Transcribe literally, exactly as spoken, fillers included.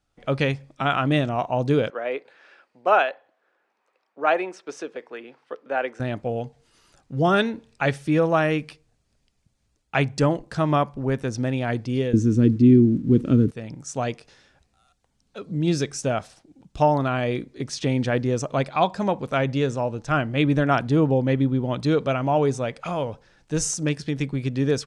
okay, I, I'm in, I'll, I'll do it, right? But writing specifically for that example, one, I feel like I don't come up with as many ideas as I do with other things, like music stuff. Paul and I exchange ideas. Like I'll come up with ideas all the time. Maybe they're not doable. Maybe we won't do it, but I'm always like, oh, this makes me think we could do this.